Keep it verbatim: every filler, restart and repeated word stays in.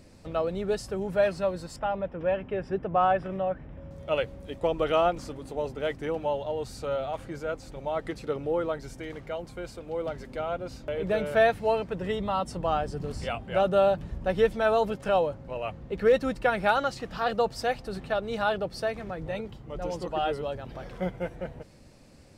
Omdat we niet wisten hoe ver zouden ze staan met de werken, zitten baas er nog? Allee, ik kwam eraan, ze was direct helemaal alles uh, afgezet. Normaal kun je er mooi langs de stenen kant vissen, mooi langs de kades. Ik denk uh, vijf worpen, drie maatse bazen, dus ja, ja. Dat, uh, dat geeft mij wel vertrouwen. Voilà. Ik weet hoe het kan gaan als je het hardop zegt, dus ik ga het niet hardop zeggen, maar ik denk maar dat we onze baas wel gaan pakken.